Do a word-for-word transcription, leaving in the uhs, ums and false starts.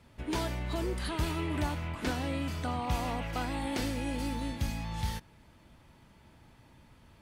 หมดหนทางรักใครต่อไป